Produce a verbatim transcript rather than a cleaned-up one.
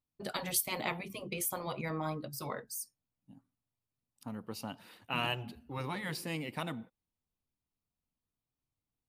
to understand everything based on what your mind absorbs. Yeah, one hundred percent. And with what you're saying, it kind of